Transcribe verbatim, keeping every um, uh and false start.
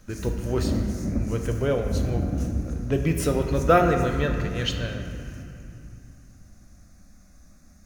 топ восемь ВТБ он смог добиться вот на данный момент, конечно,